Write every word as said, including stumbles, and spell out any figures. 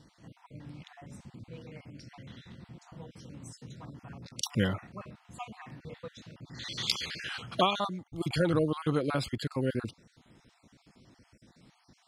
and as made it into double teams to twenty-five. Yeah. What second half of it, what you Um, we turned it over a little bit less. We took away the